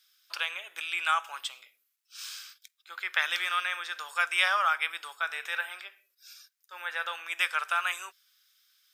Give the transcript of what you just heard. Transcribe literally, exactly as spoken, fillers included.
उतरेंगे, दिल्ली ना पहुंचेंगे, क्योंकि पहले भी इन्होंने मुझे धोखा दिया है और आगे भी धोखा देते रहेंगे। तो मैं ज़्यादा उम्मीदें करता नहीं हूँ।